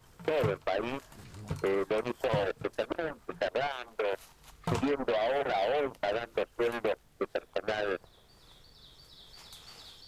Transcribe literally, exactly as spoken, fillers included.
todo el país eh, lo hizo especialmente, cerrando, subiendo ahora, hoy, pagando sueldos de personal